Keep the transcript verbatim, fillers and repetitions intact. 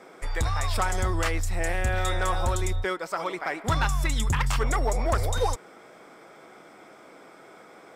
Trying to raise hell, no holy field, that's a holy fight. When I see you, ask for no remorse.